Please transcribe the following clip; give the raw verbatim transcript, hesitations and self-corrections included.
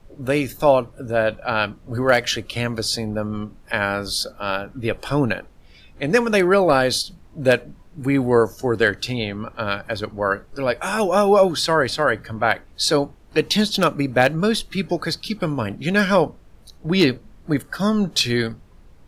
they thought that um, we were actually canvassing them as uh, the opponent. And then when they realized that we were for their team, uh, as it were, they're like, oh, oh, oh, sorry, sorry, come back. So it tends to not be bad. Most people, because keep in mind, you know how we, we've come to